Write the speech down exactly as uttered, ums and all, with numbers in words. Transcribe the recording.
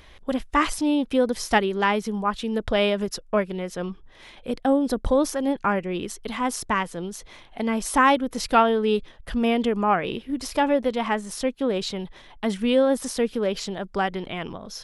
What a fascinating field of study lies in watching the play of its organism. It owns a pulse and an arteries, it has spasms, and I side with the scholarly Commander Maury, who discovered that it has a circulation as real as the circulation of blood in animals.